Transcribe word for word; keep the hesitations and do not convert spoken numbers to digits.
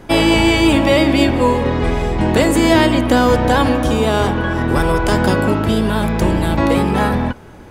Baby boo, penzi halitaotamkia, wanaotaka kupima tunapenda.